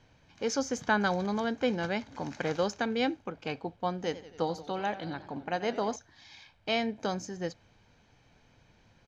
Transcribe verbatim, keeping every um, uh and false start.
Esos están a uno noventa y nueve. Compré dos también porque hay cupón de dos dólares en la compra de dos. Entonces después